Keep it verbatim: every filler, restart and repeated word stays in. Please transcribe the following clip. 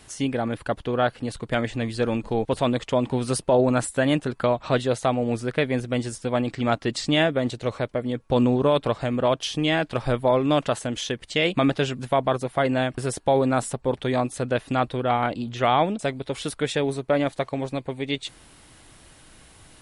akcji, gramy w kapturach, nie skupiamy się na wizerunku spoconych członków zespołu na scenie, tylko chodzi o samą muzykę, więc będzie zdecydowanie klimatycznie, będzie trochę pewnie ponuro, trochę mrocznie, trochę wolno, czasem szybciej. Mamy też dwa bardzo fajne zespoły nas supportujące, Death Natura i Drown. Jakby to wszystko się uzupełnia w taką, można powiedzieć,